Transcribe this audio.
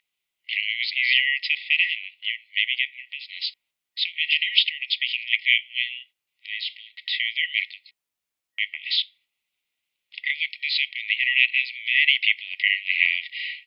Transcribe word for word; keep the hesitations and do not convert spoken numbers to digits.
you know, it was easier to fit in, you know, maybe get more business. So engineers started speaking like that when they spoke to their medical caregivers. I looked this up on the internet, as many people apparently have.